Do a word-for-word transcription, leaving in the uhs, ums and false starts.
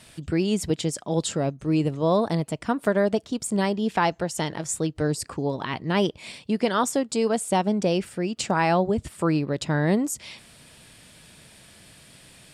Breeze, which is ultra breathable, and it's a comforter that keeps ninety-five percent of sleepers cool at night. You can also do a seven-day free trial with free returns.